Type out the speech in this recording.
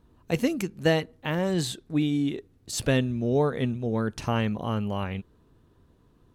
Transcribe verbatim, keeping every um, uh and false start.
I think that as we spend more and more time online,